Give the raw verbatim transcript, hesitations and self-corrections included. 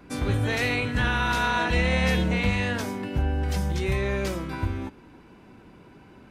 With a knotted hand, you